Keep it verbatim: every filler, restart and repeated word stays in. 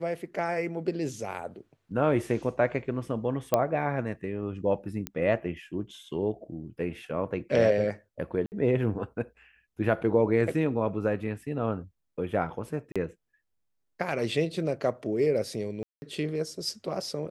vai ficar imobilizado. Não, e sem contar que aqui no Sambo não só agarra, né? Tem os golpes em pé, tem chute, soco, tem chão, tem queda. É, É com ele mesmo, mano. Tu já pegou alguém assim, alguma abusadinha assim, não, né? Ou já, com certeza. cara, a gente na capoeira, assim, eu nunca tive essa situação